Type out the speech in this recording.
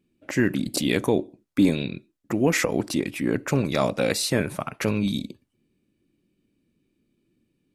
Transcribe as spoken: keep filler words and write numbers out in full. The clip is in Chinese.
治理结构，并着手解决重要的宪法争议。